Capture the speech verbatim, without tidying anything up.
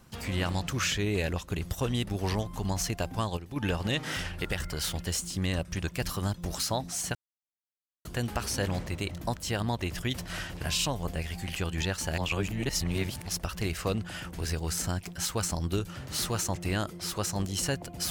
Particulièrement touchés, alors que les premiers bourgeons commençaient à poindre le bout de leur nez. Les pertes sont estimées à plus de quatre-vingts pour cent. Certaines parcelles ont été entièrement détruites. La Chambre d'agriculture du Gers a reçu par téléphone au zéro cinq soixante-deux soixante et un soixante-dix-sept